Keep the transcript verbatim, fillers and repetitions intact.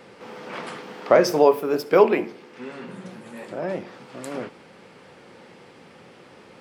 Praise the Lord for this building. Mm. Hey.